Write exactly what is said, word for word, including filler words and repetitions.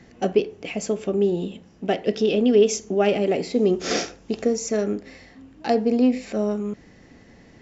a bit hassle for me. But okay, anyways, why I like swimming because um I believe um